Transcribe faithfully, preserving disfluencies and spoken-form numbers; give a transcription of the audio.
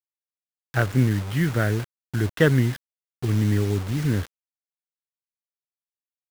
Avenue Duval Le Camus au numéro dix-neuf